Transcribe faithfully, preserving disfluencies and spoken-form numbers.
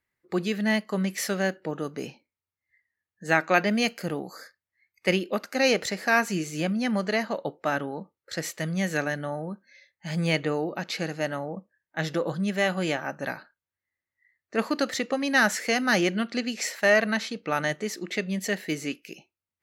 Podivné komiksové podoby. Základem je kruh, který od kraje přechází z jemně modrého oparu přes temně zelenou, hnědou a červenou až do ohnivého jádra. Trochu to připomíná schéma jednotlivých sfér naší planety z učebnice fyziky.